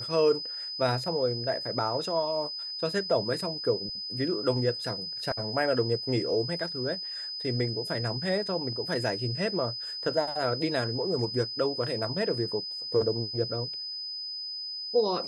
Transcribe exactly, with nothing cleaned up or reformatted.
hơn, và xong rồi lại phải báo cho cho sếp tổng ấy, xong kiểu ví dụ đồng nghiệp chẳng chẳng may mà đồng nghiệp nghỉ ốm hay các thứ ấy thì mình cũng phải nắm hết, xong mình cũng phải giải trình hết, mà thật ra là đi làm thì mỗi người một việc, đâu có thể nắm hết được việc của, của đồng nghiệp đâu. Ủa,